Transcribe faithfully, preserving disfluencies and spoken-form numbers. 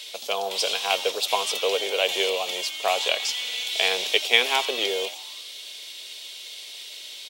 films and have the responsibility that I do on these projects. And it can happen to you.